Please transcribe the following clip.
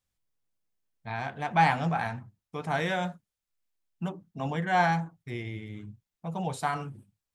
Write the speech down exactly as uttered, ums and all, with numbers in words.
là là bàn đó bạn. Tôi thấy ờ, lúc nó mới ra thì nó có màu xanh,